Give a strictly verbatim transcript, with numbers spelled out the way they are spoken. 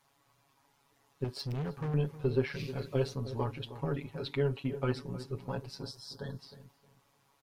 Its near-permanent position as Iceland's largest party has guaranteed Iceland's Atlanticist stance.